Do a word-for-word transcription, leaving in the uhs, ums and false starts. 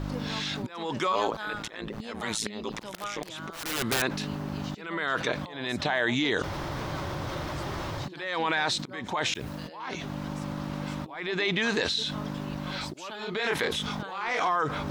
Then we'll go and attend every single professional sporting event in America in an entire year. Today I want to ask the big question. Why? Why do they do this? What are the benefits? Why are